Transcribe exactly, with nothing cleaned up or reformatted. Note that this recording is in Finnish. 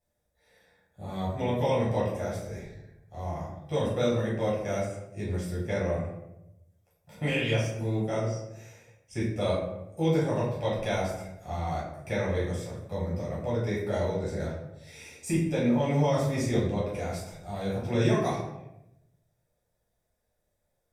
Uh, mulla on kolme podcastia. Uh, Tuomas Peltomäki podcast ilmestyy kerran neljäs kuukausi. Sitten on Uutisraportti podcast. Uh, kerran viikossa kommentoidaan politiikkaa ja uutisia. Sitten on H X Vision podcast, uh, joka tulee joka